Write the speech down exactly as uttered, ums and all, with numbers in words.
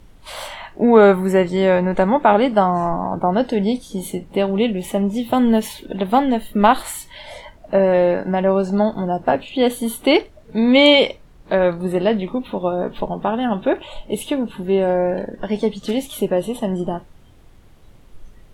où euh, vous aviez euh, notamment parlé d'un, d'un atelier qui s'est déroulé le samedi vingt-neuf, le vingt-neuf mars. Euh, malheureusement, on n'a pas pu y assister, mais euh, vous êtes là du coup pour, euh, pour en parler un peu. Est-ce que vous pouvez euh, récapituler ce qui s'est passé samedi dernier ?